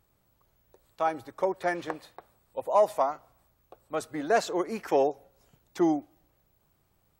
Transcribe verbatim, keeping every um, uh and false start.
times the cotangent of alpha must be less or equal to